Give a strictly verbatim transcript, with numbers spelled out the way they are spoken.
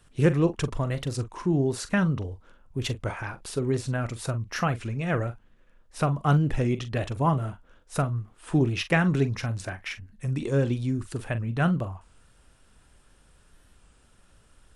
He had looked upon it as a cruel scandal, which had perhaps arisen out of some trifling error, some unpaid debt of honour, some foolish gambling transaction in the early youth of Henry Dunbar.